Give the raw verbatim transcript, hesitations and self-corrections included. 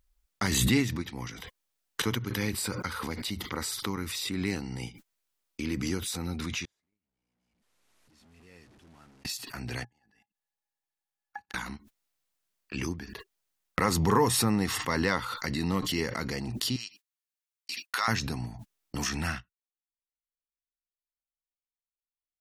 А здесь, быть может, кто-то пытается охватить просторы Вселенной или бьется над вычислением, измеряет туманность Андромеды. А там любят. Разбросаны в полях одинокие огоньки, и каждому нужна.